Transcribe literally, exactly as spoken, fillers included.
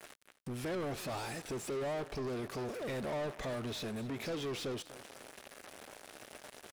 verify that they are political and are partisan, and because they're so